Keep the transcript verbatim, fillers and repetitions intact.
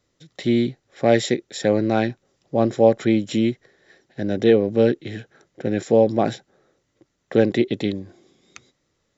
T five six seven nine one four three G and date of birth is twenty four March twenty eighteen